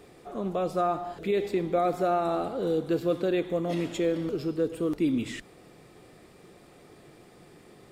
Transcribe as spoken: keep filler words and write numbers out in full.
în baza pieței, în baza dezvoltării economice în județul Timiș.